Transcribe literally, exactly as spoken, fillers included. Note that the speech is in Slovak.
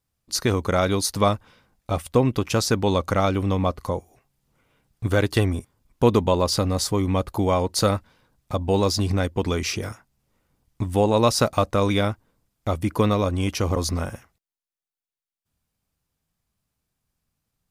kráľovstva a v tomto čase bola kráľovnou matkou. Verte mi, podobala sa na svoju matku a otca a bola z nich najpodlejšia. Volala sa Atalia a vykonala niečo hrozné.